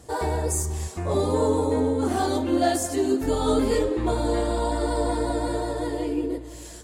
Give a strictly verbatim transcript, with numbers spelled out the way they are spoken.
Oh, how blessed to call him mine.